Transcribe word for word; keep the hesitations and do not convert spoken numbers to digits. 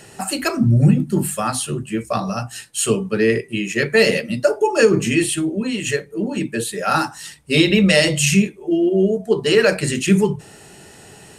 fica muito fácil de falar sobre I G P M. Então, como eu disse, o, I G, o I P C A, ele mede o poder aquisitivo